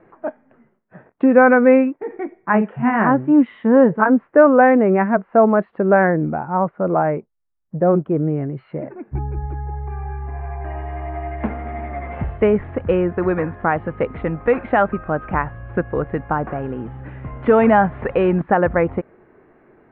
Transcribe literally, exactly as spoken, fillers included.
Do you know what I mean? I can. As you should. I'm still learning. I have so much to learn, but also, like, don't give me any shit. This is the Women's Prize for Fiction Bookshelfie podcast, supported by Baileys. Join us in celebrating